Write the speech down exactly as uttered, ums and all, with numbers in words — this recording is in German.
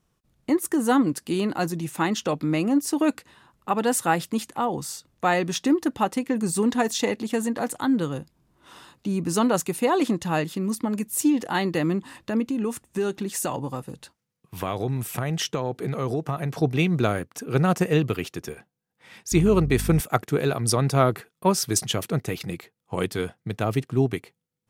Insgesamt gehen also die Feinstaubmengen zurück, aber das reicht nicht aus, weil bestimmte Partikel gesundheitsschädlicher sind als andere. Die besonders gefährlichen Teilchen muss man gezielt eindämmen, damit die Luft wirklich sauberer wird. Warum Feinstaub in Europa ein Problem bleibt, Renate L. berichtete. Sie hören B fünf aktuell am Sonntag aus Wissenschaft und Technik, heute mit David Globig.